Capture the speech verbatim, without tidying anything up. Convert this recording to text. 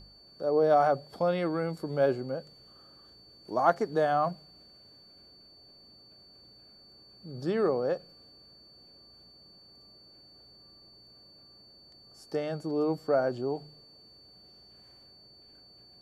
That way I have plenty of room for measurement. Lock it down. Zero it. Stand's a little fragile.